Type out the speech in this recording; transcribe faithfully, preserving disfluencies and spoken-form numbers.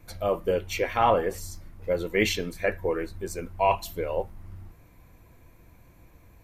of the Chehalis Reservation's headquarters is in Oakville.